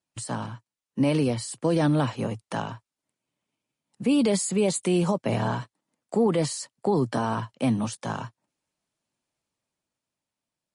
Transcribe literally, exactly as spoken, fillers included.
saa, neljäs pojan lahjoittaa. Viides viestii hopeaa, kuudes kultaa ennustaa.